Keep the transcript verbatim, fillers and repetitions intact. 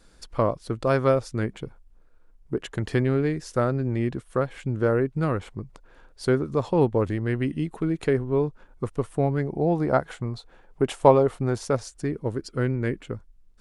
parts of diverse nature, which continually stand in need of fresh and varied nourishment, so that the whole body may be equally capable of performing all the actions which follow from the necessity of its own nature.